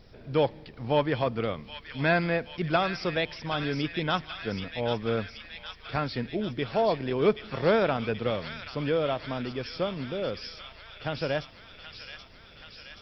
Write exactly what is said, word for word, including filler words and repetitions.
dock vad vi har drömt. Men eh, ibland så väcks man ju mitt i natten av eh, kanske en obehaglig och upprörande dröm som gör att man ligger sömnlös, kanske resten